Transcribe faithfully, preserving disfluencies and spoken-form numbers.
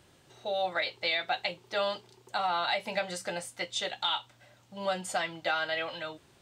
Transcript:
hole right there, but I don't, uh, I think I'm just gonna stitch it up once I'm done. I don't know